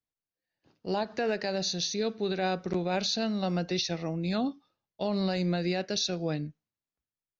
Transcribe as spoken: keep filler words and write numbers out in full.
L'acta de cada sessió podrà aprovar-se en la mateixa reunió o en la immediata següent.